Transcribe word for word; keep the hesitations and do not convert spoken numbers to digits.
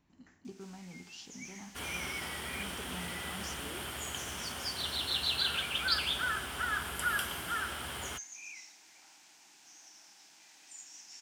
diploma in education. Then after that, untuk menggunakan slides.